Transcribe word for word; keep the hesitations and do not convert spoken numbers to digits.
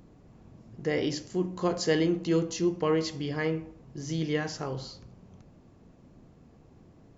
There IS Food Court Selling Teochew Porridge behind Zelia's House